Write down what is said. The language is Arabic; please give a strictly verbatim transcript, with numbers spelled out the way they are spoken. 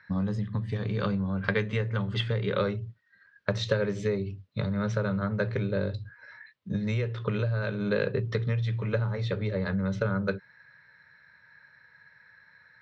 ما هو لازم يكون فيها إيه آي، ما هو الحاجات ديّة لو ما فيش فيها إيه آي هتشتغل إزاي؟ يعني مثلًا عندك ال ديّة كلّها ال التكنولوجي كلّها عايشة بيها، يعني مثلًا عندك